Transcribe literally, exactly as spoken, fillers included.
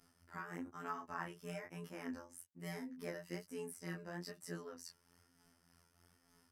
Prime on all body care and candles. Then get a fifteen stem bunch of tulips.